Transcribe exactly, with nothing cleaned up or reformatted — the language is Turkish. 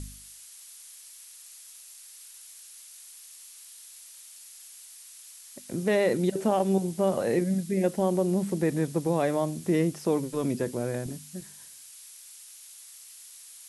Ve yatağımızda, evimizin yatağında nasıl delirdi bu hayvan diye hiç sorgulamayacaklar yani.